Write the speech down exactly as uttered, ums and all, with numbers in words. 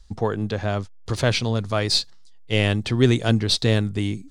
important to have professional advice and to really understand the